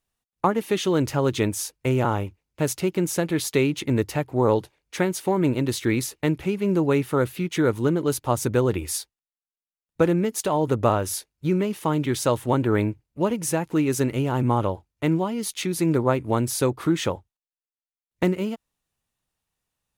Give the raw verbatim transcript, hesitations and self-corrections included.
Artificial intelligence, A I, has taken center stage in the tech world, transforming industries and paving the way for a future of limitless possibilities. But amidst all the buzz, you may find yourself wondering, what exactly is an A I model, and why is choosing the right one so crucial? An A I